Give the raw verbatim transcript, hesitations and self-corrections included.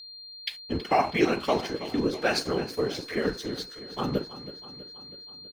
In popular culture, he was best known for his appearances on the on the on the on the